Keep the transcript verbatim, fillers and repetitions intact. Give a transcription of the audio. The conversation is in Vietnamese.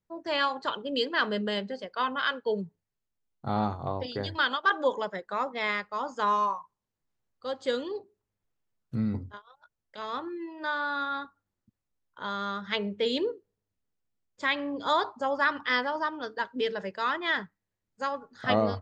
Không theo, chọn cái miếng nào mềm mềm cho trẻ con nó ăn cùng. À, ok. Thì nhưng mà nó bắt buộc là phải có gà, có giò, có trứng. Ừ. Đó, có uh, uh, hành tím, chanh, ớt, rau răm. À rau răm là đặc biệt là phải có nha. Rau hành ờ.